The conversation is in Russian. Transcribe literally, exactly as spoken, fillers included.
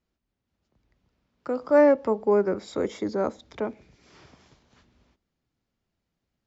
какая погода в сочи завтра